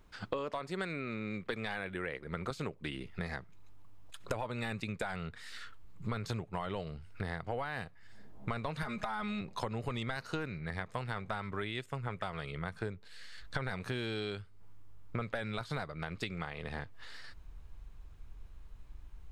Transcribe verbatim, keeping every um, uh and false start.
เออตอนที่มันเป็นงานอดิเรกเนี่ยมันก็สนุกดีนะครับแต่พอเป็นงานจริงจังมันสนุกน้อยลงนะฮะเพราะว่ามันต้องทำตามคนนู้นคนนี้มากขึ้นนะครับต้องทำตามบรีฟต้องทำตามอะไรอย่างงี้มากขึ้นคำถามคือมันเป็นลักษณะแบบนั้นจริงไหมนะฮะ